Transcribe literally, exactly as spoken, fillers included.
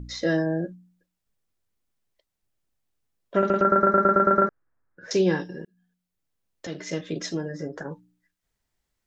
Sim, ah, tem que ser fim de semana então.